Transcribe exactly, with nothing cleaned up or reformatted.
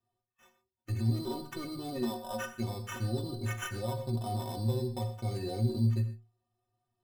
Die Blutentzündung nach Aspiration ist schwer von einer anderen bakteriellen Infektion